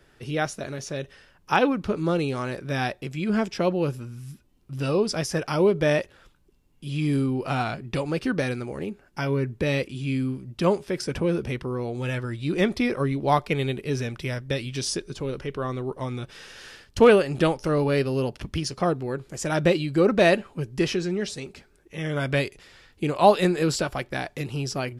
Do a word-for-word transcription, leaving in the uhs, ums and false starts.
He asked that, and I said, I would put money on it that if you have trouble with th- those, I said, I would bet you uh, don't make your bed in the morning. I would bet you don't fix the toilet paper roll whenever you empty it or you walk in and it is empty. I bet you just sit the toilet paper on the on the toilet and don't throw away the little piece of cardboard. I said, I bet you go to bed with dishes in your sink. And I bet, you know, all, and it was stuff like that. And he's like,